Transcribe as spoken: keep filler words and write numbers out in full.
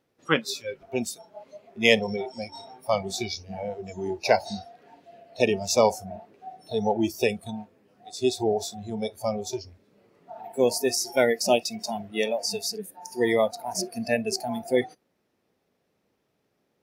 Prince, yeah, the Prince, in the end, will make, make the final decision. You know, and then we were chatting, Teddy and myself, and telling what we think, and it's his horse, and he'll make the final decision. And of course, this is a very exciting time of year. Lots of sort of three-year-old classic contenders coming through.